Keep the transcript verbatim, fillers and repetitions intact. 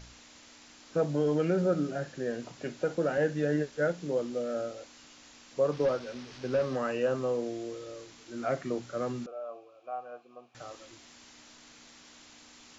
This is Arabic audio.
طب وبالنسبة للأكل يعني كنت بتاكل عادي أي أكل ولا برضو بلان معينة و- للأكل والكلام ده، ولا أنا لازم أمشي على